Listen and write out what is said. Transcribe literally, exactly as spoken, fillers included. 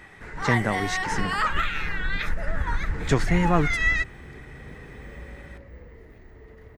ジェンダーを意識するのか。女性は